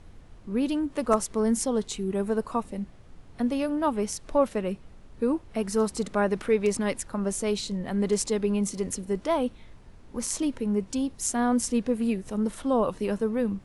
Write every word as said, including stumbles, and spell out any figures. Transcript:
reading the Gospel in solitude over the coffin, and the young novice, Porphyry, who, exhausted by the previous night's conversation and the disturbing incidents of the day, was sleeping the deep, sound sleep of youth on the floor of the other room.